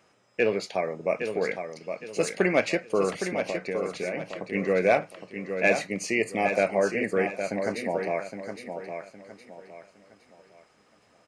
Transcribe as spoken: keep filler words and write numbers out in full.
it'll just toggle the buttons for you. So that's pretty much it for Small Talk Tailor today. Hope you enjoy that. As you can see, it's not that hard to integrate SimCom Small Talk.